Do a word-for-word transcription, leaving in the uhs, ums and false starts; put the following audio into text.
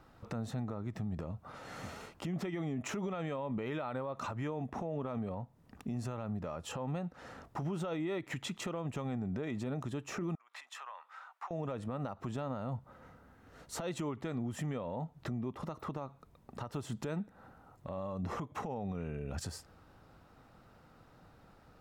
같다는 생각이 듭니다. 김태경님, 출근하며 매일 아내와 가벼운 포옹을 하며 인사를 합니다. 처음엔 부부 사이에 규칙처럼 정했는데 이제는 그저 출근 루틴처럼 포옹을 하지만 나쁘지 않아요. 사이 좋을 땐 웃으며 등도 토닥토닥 다퉜을 땐 어, 노릇포옹을 하셨어요.